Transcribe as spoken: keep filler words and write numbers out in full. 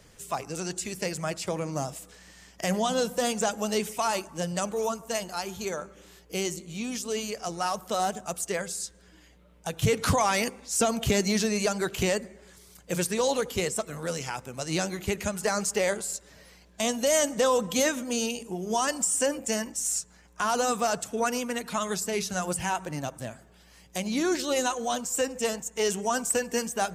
fight. Those are the two things my children love. And one of the things that when they fight, the number one thing I hear is usually a loud thud upstairs, a kid crying, some kid, usually the younger kid. If it's the older kid, something really happened, but the younger kid comes downstairs, and then they'll give me one sentence out of a twenty minute conversation that was happening up there. And usually in that one sentence is one sentence that